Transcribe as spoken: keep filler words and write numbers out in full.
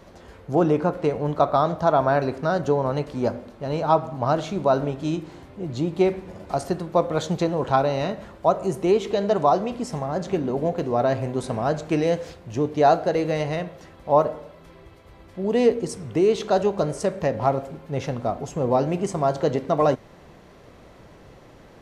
वो लेखक थे, उनका काम था रामायण लिखना, जो उन्होंने किया। यानी आप महर्षि वाल्मीकि जी के अस्तित्व पर प्रश्न चिन्ह उठा रहे हैं और इस देश के अंदर वाल्मीकि समाज के लोगों के द्वारा हिंदू समाज के लिए जो त्याग करे गए हैं और पूरे इस देश का जो कंसेप्ट है भारत नेशन का, उसमें वाल्मीकि समाज का जितना बड़ा